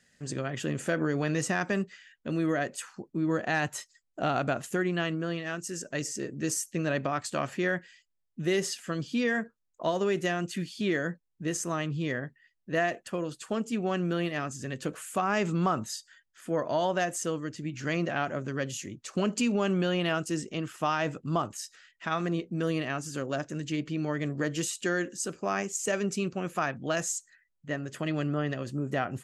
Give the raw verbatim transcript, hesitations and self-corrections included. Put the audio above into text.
ago, actually in February when this happened, and we were at we were at uh, about thirty-nine million ounces. I said this thing that I boxed off here, this from here all the way down to here, this line here, that totals twenty-one million ounces, and it took five months for all that silver to be drained out of the registry. twenty-one million ounces in five months. How many million ounces are left in the J P Morgan registered supply? seventeen point five, less than the twenty-one million that was moved out in